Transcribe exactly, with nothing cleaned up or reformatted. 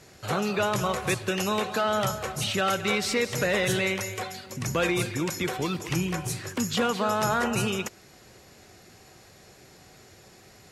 हंगामा फितनों का शादी से पहले, बड़ी ब्यूटीफुल थी जवानी।